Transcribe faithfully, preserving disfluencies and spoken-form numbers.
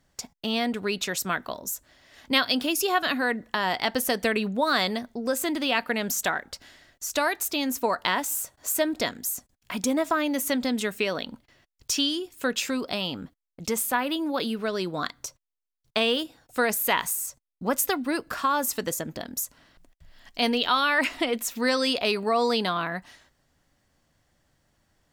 and reach your SMART goals. Now, in case you haven't heard uh, episode thirty-one, listen to the acronym START. START stands for S, symptoms, identifying the symptoms you're feeling. T for true aim, deciding what you really want. A for assess, what's the root cause for the symptoms? And the R, it's really a rolling R.